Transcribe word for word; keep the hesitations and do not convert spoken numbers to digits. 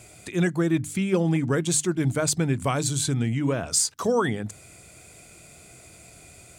Integrated fee-only registered investment advisors in the U S Corient